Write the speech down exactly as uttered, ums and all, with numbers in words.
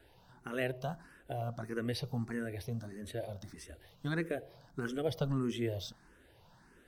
alerta eh, perquè també s'acompanya d'aquesta intel·ligència artificial. Jo crec que les noves tecnologies